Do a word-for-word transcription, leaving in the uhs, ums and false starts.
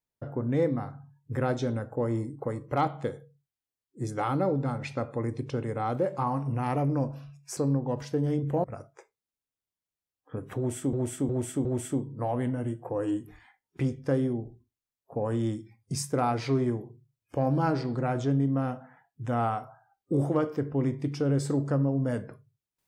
Ako nema građana koji, koji prate iz dana u dan šta političari rade, a on, naravno, slovnog opštenja im pomrate. Tu su, tu su, tu su, tu su novinari koji pitaju, koji istražuju, pomažu građanima da uhvate političare s rukama u medu.